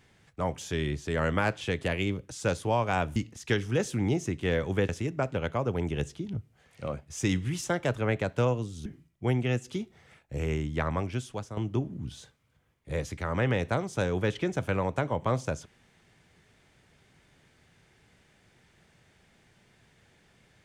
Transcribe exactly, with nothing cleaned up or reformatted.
Donc, c'est, c'est un match qui arrive ce soir à... Ce que je voulais souligner, c'est qu'Ovechkin a essayé de battre le record de Wayne Gretzky. Là. Ouais. C'est huit cent quatre-vingt-quatorze Wayne Gretzky. Et il en manque juste soixante-douze. Et c'est quand même intense. Ovechkin, ça fait longtemps qu'on pense que ça